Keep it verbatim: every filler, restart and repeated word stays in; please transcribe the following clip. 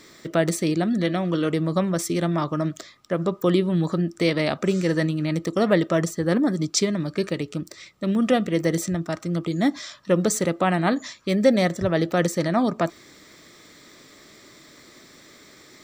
ஏற்பாடு செய்யலாம். இல்லைன்னா உங்களுடைய முகம் வசீகரமாகணும், ரொம்ப பொலிவு முகம் தேவை அப்படிங்கிறத நீங்கள் நினைத்து கூட வழிபாடு செய்தாலும் அது நிச்சயம் நமக்கு கிடைக்கும். இந்த மூன்றாம் பிறை தரிசனம் பார்த்திங்க அப்படின்னா ரொம்ப சிறப்பான நாள். எந்த நேரத்தில் வழிபாடு செய்யலைன்னா ஒரு பத்து